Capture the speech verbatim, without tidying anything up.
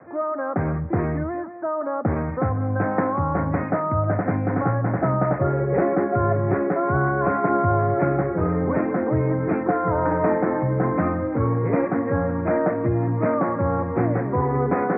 Grown up, future is sewn up. From now on, you're gonna be mine. So if I can smile with sweet surprise, it's just that you've grown up before my